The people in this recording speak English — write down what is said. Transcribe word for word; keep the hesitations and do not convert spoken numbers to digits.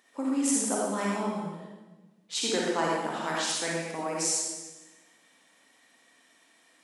"For reasons of my own," she replied in a harsh, strained voice.